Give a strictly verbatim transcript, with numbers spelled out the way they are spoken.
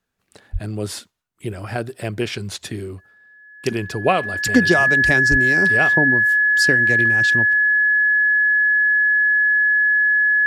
and was, you know, had ambitions to get into wildlife it's management. Good job in Tanzania, yeah. home of Serengeti National Park.